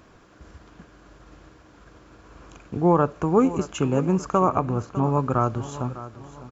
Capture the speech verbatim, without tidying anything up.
город твой из челябинского областного градуса